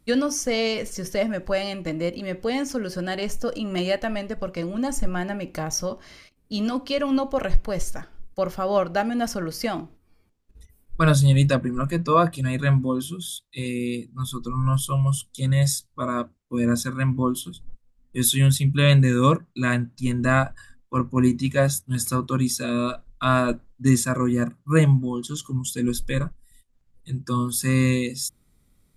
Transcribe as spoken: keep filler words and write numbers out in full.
Yo no sé si ustedes me pueden entender y me pueden solucionar esto inmediatamente porque en una semana me caso y no quiero un no por respuesta. Por favor, dame una solución. Bueno, señorita, primero que todo, aquí no hay reembolsos. Eh, nosotros no somos quienes para poder hacer reembolsos. Yo soy un simple vendedor. La tienda por políticas no está autorizada a desarrollar reembolsos como usted lo espera. Entonces,